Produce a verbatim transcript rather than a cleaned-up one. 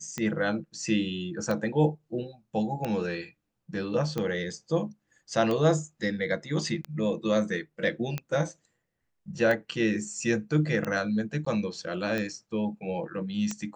si real, si, o sea, tengo un poco como de, de dudas sobre esto. O sea, no dudas de negativos, sino dudas de preguntas, ya que siento que realmente cuando se habla de esto, como lo místico,